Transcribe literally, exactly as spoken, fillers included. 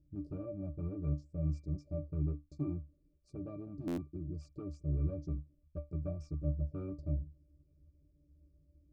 Michael Makarevich, for instance, had heard it too, so that indeed it was scarcely a legend, but the gossip of the whole town.